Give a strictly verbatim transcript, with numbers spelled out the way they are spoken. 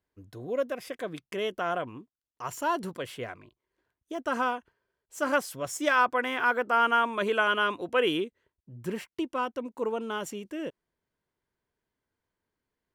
दूरदर्शकविक्रेतारम् असाधु पश्यामि, यतः सः स्वस्य आपणे आगतानां महिलानाम् उपरि दृष्टिपातं कुर्वन् आसीत्।